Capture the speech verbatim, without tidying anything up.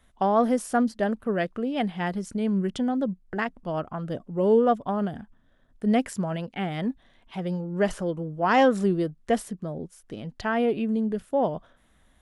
all his sums done correctly and had his name written on the blackboard on the roll of honor. The next morning Anne, having wrestled wildly with decimals the entire evening before,